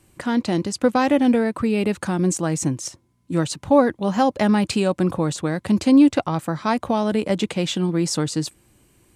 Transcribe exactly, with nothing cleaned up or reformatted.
Content is provided under a Creative Commons license. Your support will help M I T OpenCourseWare continue to offer high-quality educational resources.